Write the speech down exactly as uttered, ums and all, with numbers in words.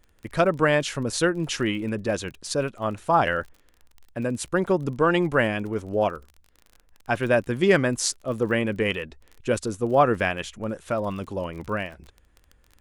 They cut a branch from a certain tree in the desert, set it on fire, and then sprinkled the burning brand with water. After that, the vehemence of the rain abated, just as the water vanished when it fell on the glowing brand.